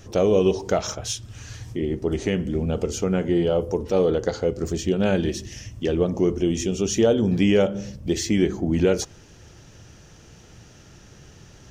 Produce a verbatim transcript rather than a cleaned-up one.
aportado a dos cajas. Eh, por ejemplo, una persona que ha aportado a la caja de profesionales y al Banco de Previsión Social, un día decide jubilarse